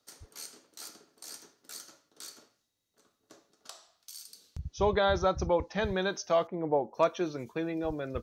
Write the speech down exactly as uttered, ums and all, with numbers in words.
So guys, that's about ten minutes talking about clutches and cleaning them and the